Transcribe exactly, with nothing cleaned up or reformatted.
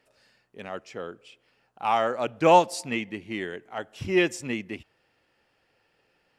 in our church. Our adults need to hear it. Our kids need to hear it.